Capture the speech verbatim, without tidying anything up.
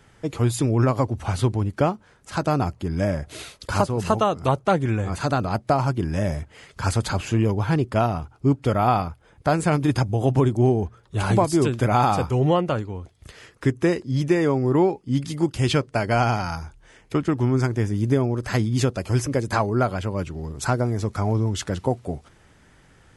결승 올라가고 봐서 보니까 사다 놨길래 가서 사, 사다 뭐, 놨다길래 아, 사다 놨다 하길래 가서 잡수려고 하니까 없더라. 딴 사람들이 다 먹어버리고 야, 초밥이 진짜, 없더라. 진짜 너무한다 이거. 그때 이 대 영으로 이기고 계셨다가 쫄쫄 굶은 상태에서 이 대 영으로 다 이기셨다. 결승까지 다 올라가셔가지고 사 강에서 강호동 씨까지 꺾고